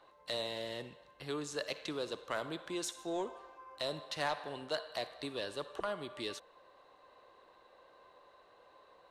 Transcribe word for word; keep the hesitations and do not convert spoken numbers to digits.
and here is the active as a primary P S four, and tap on the active as a primary P S four.